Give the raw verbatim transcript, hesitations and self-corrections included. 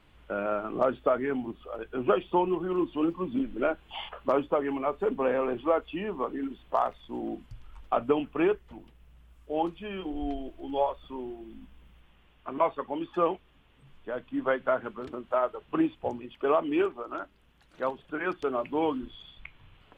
Uh, nós estaremos, eu já estou no Rio do Sul, inclusive, né? Nós estaremos na Assembleia Legislativa, ali no espaço Adão Preto, onde o, o nosso, a nossa comissão, que aqui vai estar representada principalmente pela mesa, né? Que é os três senadores